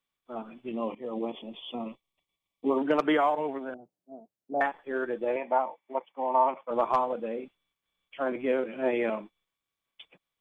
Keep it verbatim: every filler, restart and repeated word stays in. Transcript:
uh, you know, here with us. So we're going to be all over the uh, map here today about what's going on for the holiday, trying to give a um,